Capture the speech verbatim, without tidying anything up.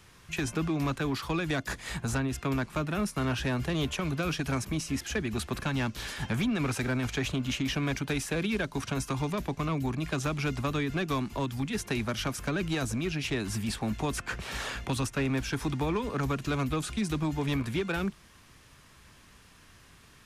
zdobył Mateusz Cholewiak. Za niespełna kwadrans na naszej antenie ciąg dalszy transmisji z przebiegu spotkania. W innym rozegranym wcześniej dzisiejszym meczu tej serii Raków Częstochowa pokonał Górnika Zabrze dwa do jednego. O dwudziestej warszawska Legia zmierzy się z Wisłą Płock. Pozostajemy przy futbolu. Robert Lewandowski zdobył bowiem dwie bramki